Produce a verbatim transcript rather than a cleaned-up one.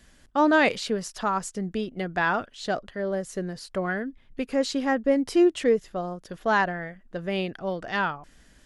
All night she was tossed and beaten about, shelterless in the storm, because she had been too truthful to flatter the vain old owl.